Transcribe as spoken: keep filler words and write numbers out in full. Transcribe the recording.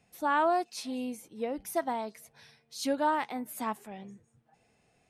Flour, cheese, yolks of eggs, sugar and saffron.